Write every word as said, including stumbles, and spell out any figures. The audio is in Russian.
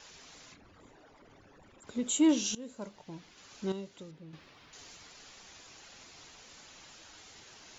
включи жихарку на ютубе